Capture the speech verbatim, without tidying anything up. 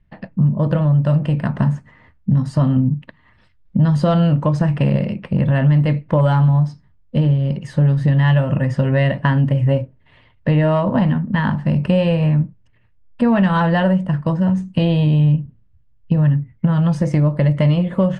otro montón que capaz no son, no son cosas que, que realmente podamos eh, solucionar o resolver antes de. Pero bueno, nada, Fe, qué, qué bueno hablar de estas cosas y, y bueno, no, no sé si vos querés tener hijos,